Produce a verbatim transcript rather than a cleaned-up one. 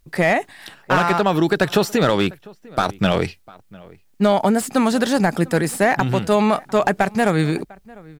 Okay. Ona keď to má v ruke, tak čo s tým robí partnerovi? No, ona si to môže držať na klitorise a mm-hmm. potom to aj partnerovi